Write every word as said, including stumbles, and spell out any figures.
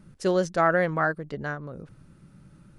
Zulla's daughter and Margaret did not move.